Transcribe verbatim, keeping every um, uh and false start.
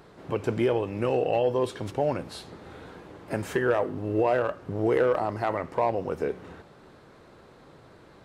But to be able to know all those components and figure out where, where I'm having a problem with it,